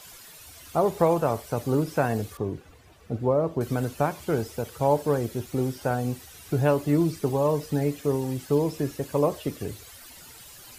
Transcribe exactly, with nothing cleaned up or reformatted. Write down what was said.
Our products are Bluesign approved and work with manufacturers that cooperate with Bluesign to help use the world's natural resources ecologically.